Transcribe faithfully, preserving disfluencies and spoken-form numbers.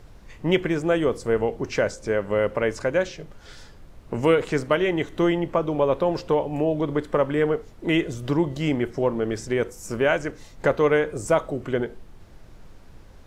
не признает своего участия в происходящем. В Хизбалле никто и не подумал о том, что могут быть проблемы и с другими формами средств связи, которые закуплены